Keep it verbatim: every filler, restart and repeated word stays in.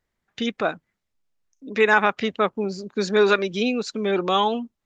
Pipa. Empinava pipa com os, com os meus amiguinhos, com meu irmão.